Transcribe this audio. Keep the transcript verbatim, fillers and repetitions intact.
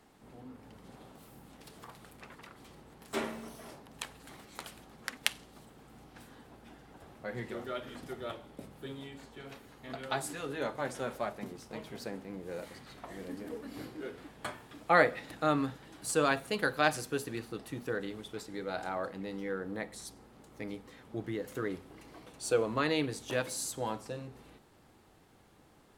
Alright, here you go. Got, you still got thingies, Jeff? I still do. I probably still have five thingies. Thanks for saying thingies. That was a good idea. Good. Alright, um, so I think our class is supposed to be until two thirty. We're supposed to be about an hour, and then your next thingy will be at three. So uh, my name is Jeff Swanson.